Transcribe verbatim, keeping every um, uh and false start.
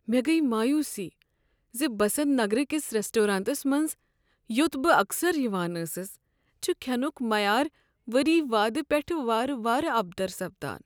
مےٚ گٔیہ مایوسی ز بسنت نگر کس ریسٹورانس منٛز یوٚت بہٕ اکثر یوان ٲسٕس چھ کھینک معیار ؤری وادٕ پیٹھٕ وارٕ وارٕ ابتر سپدان۔